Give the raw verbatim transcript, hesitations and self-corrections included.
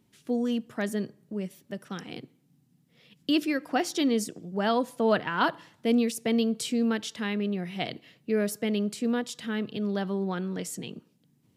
fully present with the client. If your question is well thought out, then you're spending too much time in your head. You're spending too much time in level one listening.